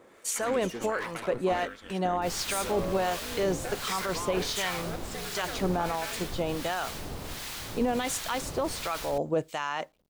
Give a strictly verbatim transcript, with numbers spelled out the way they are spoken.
So important, but yet, you know, I struggled with, is the conversation detrimental to Jane Doe? You know, and I, I still struggle with that.